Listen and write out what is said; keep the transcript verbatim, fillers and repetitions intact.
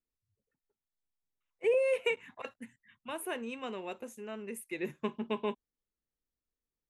ええわまさに今の私なんですけれども。